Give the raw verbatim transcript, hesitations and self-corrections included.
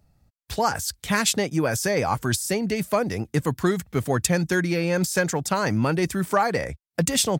Plus, CashNet U S A offers same-day funding if approved before ten thirty a.m. Central Time, Monday through Friday. Additional